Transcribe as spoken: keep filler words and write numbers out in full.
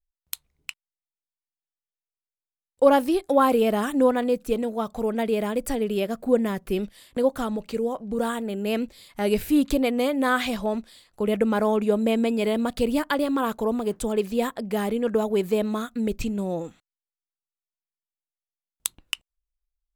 Ũrathi wa rĩera nĩ wonanĩtie nĩ gũgakorwo na rĩera rĩtarĩ rĩega kuona atĩ nĩ gũkamũkĩrwo mbura nene, gĩbii kĩnene na heho, kũrĩa andũ marorio memenyere makĩria arĩa marakorwo magĩtwarithia ngari nĩ ũndũ wa gwĩthema mĩtino.